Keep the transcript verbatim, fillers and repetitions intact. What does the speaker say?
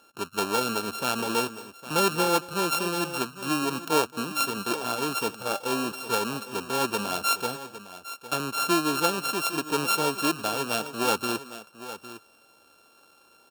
with the reigning family, made her personage of due importance in the eyes of her old friend the burgomaster, and she was anxiously consulted by that worthy